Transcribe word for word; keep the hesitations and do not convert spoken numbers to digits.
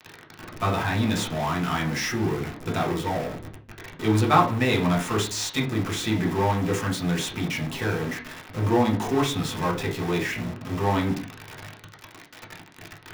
By the hyena swine, I am assured, but that was all. It was about May when I first distinctly perceived a growing difference in their speech and carriage, a growing coarseness of articulation, a growing